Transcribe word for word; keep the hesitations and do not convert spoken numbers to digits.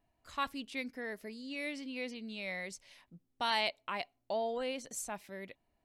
coffee drinker for years and years and years, but I always suffered